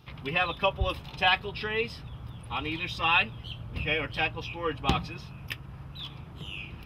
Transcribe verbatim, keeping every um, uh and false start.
We have a couple of tackle trays on either side, okay, or tackle storage boxes.